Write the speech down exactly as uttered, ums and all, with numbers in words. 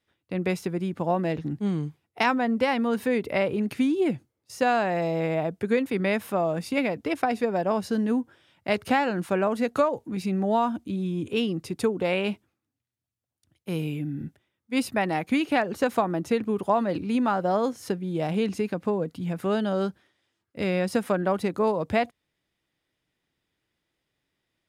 den bedste værdi på råmælken. Mm. Er man derimod født af en kvie, så øh, begyndte vi med for cirka, det er faktisk ved at være et år siden nu, at kalven får lov til at gå ved sin mor i en til to dage. Øhm, hvis man er kvikalv, så får man tilbudt råmælk lige meget hvad, så vi er helt sikre på, at de har fået noget. Øh, og så får den lov til at gå og patte.